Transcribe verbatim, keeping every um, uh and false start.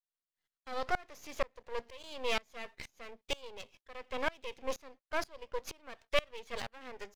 Avokaados sisaldab proteiini ja zeaksantiini, karotenoidid, mis on kasulikud silmade tervisele, vähendades